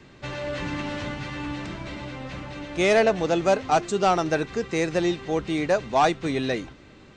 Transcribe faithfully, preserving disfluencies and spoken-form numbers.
கேரள முதல்வர் அச்சுதானந்தருக்கு தேர்தலில் போட்டியிட வாய்ப்பு இல்லை.